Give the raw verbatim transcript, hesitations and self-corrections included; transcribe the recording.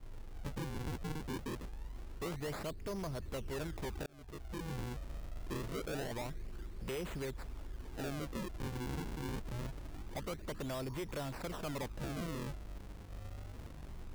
ਇਸ ਦੇ ਸਭ ਤੋਂ ਮਹੱਤਵਪੂਰਨ ਖੇਤਰ ਇਸ ਤੋਂ ਇਲਾਵਾ ਦੇਸ਼ ਵਿੱਚ ਅਤੇ ਟੈਕਨੋਲੋਜੀ ਟ੍ਰਾਂਸਫਰ ਸਮਰੱਥਾ